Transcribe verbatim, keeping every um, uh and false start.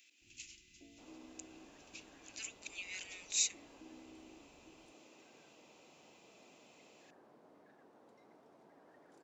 Вдруг не вернутся.